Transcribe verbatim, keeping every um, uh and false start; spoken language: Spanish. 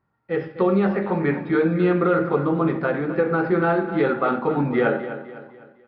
Estonia se convirtió en miembro del Fondo Monetario Internacional y el Banco Mundial.